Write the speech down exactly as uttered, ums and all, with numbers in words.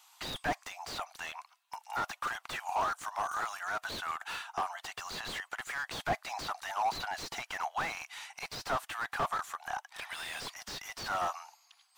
expecting something, not to crib too hard from our earlier episode on Ridiculous History, but if you're expecting something, all of a sudden it's taken away, it's tough to recover from that. It really is. It's, it's, um,